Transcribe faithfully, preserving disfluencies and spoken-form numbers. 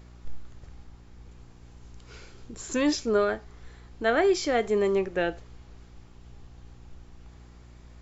смешно давай еще один анекдот